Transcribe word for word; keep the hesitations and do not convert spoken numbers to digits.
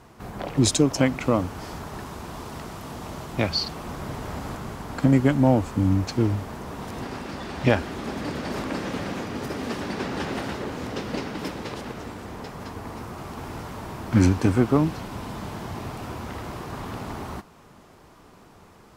You still take drugs? Yes. Can you get morphine too? Yeah. Is it difficult?